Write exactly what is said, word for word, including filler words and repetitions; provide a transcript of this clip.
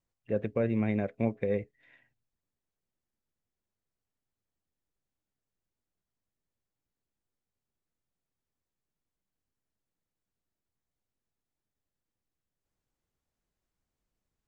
Ya te puedes imaginar como que